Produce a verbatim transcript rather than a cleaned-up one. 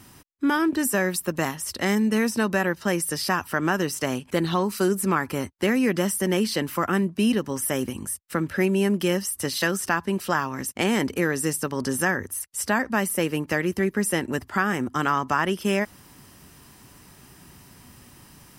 Mom deserves the best, and there's no better place to shop for Mother's Day than Whole Foods Market. They're your destination for unbeatable savings, from premium gifts to show-stopping flowers and irresistible desserts. Start by saving thirty-three percent with Prime on all body care.